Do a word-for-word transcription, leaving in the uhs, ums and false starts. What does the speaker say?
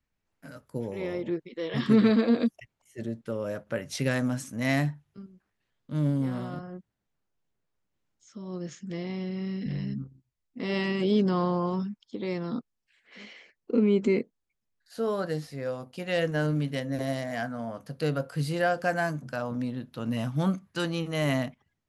あ、触れ合えこるみたいう、な。触れたりするとやっぱり違いますね。うん、ういやん。ー、そうですね。うん、えー、いいなぁ。綺麗な海で。そうですよ。綺麗な海でね、あの、例えばクジラかなんかを見るとね、本当にね、